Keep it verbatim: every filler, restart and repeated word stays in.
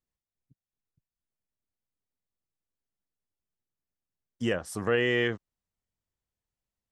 Yes, very